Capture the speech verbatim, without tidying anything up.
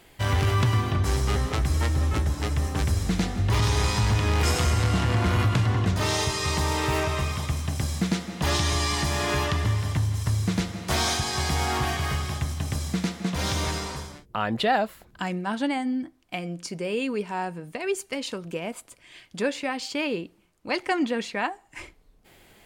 I'm Jeff. I'm Marjolaine. And today we have a very special guest, Joshua Shea. Welcome, Joshua.